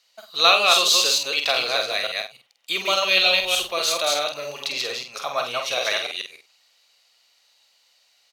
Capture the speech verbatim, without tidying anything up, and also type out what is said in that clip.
लाल सोसनो बिथा होजानाया Emmanuel superstar मुर्तिजों खामानि जागायो।